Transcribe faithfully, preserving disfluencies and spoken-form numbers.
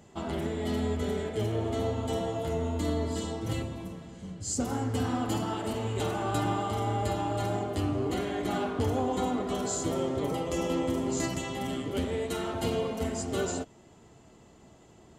Santa María, ruega por nosotros y ruega por nuestros